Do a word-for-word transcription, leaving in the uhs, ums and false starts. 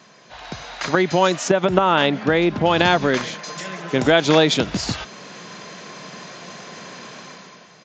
three point seven nine grade point average. Congratulations.